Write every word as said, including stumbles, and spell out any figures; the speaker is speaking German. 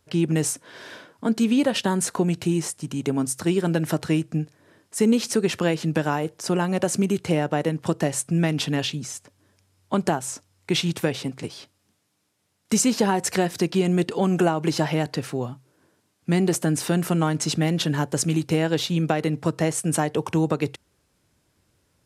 Ergebnis. Und die Widerstandskomitees, die die Demonstrierenden vertreten, sind nicht zu Gesprächen bereit, solange das Militär bei den Protesten Menschen erschießt. Und das geschieht wöchentlich. Die Sicherheitskräfte gehen mit unglaublicher Härte vor. Mindestens fünfundneunzig Menschen hat das Militärregime bei den Protesten seit Oktober getötet.